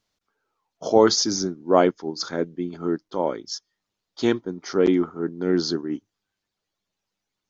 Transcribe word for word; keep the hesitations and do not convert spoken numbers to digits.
Horses and rifles had been her toys, camp and trail her nursery.